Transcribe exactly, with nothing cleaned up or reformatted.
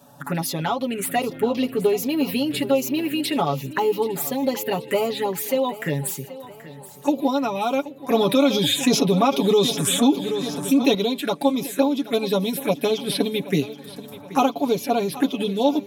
Marco Nacional do Ministério Público dois mil e vinte a dois mil e vinte e nove. A evolução da estratégia ao seu alcance. Com Ana Lara, promotora de Justiça do Mato Grosso do Sul, integrante da Comissão de Planejamento Estratégico do C N M P, para conversar a respeito do novo